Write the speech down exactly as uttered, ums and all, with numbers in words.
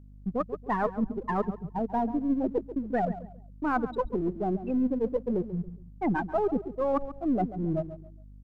Worked out into the outer sky by giving her bits of bread, while the chocolates went in to the village, and I told her to go and let me know.